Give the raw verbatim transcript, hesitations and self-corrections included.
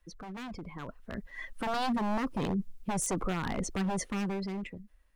was prevented, however, from even looking his surprise by his father's entrance.